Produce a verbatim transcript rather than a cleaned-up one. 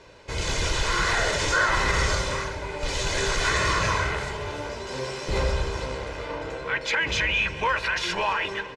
Attention, ye worthless swine!